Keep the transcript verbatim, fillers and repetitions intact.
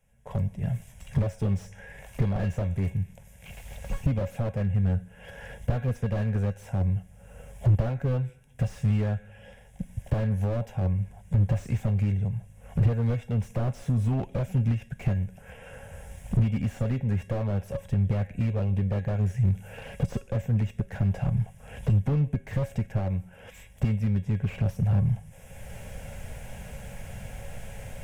kommt ihr. Lasst uns gemeinsam beten. Lieber Vater im Himmel, danke, dass wir dein Gesetz haben. Und danke, dass wir dein Wort haben und das Evangelium. Und Herr, wir möchten uns dazu so öffentlich bekennen, wie die Israeliten sich damals auf dem Berg Ebal und dem Berg Gerizim dazu öffentlich bekannt haben, den Bund bekräftigt haben, den sie mit dir geschlossen haben.